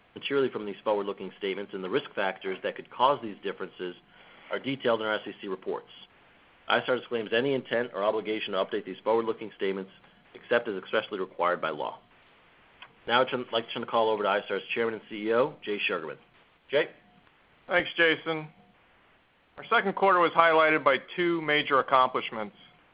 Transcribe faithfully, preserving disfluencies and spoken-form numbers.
materially from these forward-looking statements, and the risk factors that could cause these differences are detailed in our S E C reports. iStar disclaims any intent or obligation to update these forward-looking statements except as expressly required by law. Now I'd like to turn the call over to iStar's Chairman and C E O, Jay Sugarman. Jay? Thanks, Jason. Our second quarter was highlighted by two major accomplishments.